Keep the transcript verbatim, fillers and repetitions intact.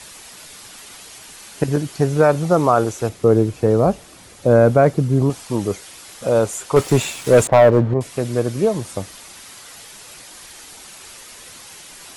Kedi, kedilerde de maalesef böyle bir şey var. Ee, belki duymuşsundur. Ee, Scottish vesaire cins kedileri biliyor musun?